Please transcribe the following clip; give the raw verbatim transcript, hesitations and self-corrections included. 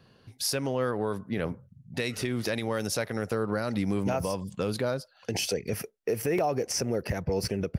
similar, or, you know, day two anywhere in the second or third round? Do you move them That's above those guys? Interesting. If if they all get similar capital, it's going to